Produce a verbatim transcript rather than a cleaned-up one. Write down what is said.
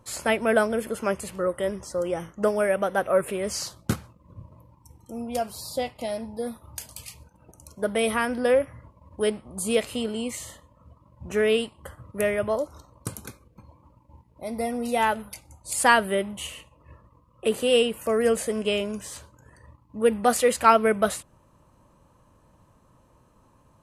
Nightmare Longer because mine is broken. So yeah, don't worry about that, Orpheus. And we have second, the Bay Handler with Z Achilles, Drake variable. And then we have Savage, aka For Reals in Games, with Buster Excalibur, Buster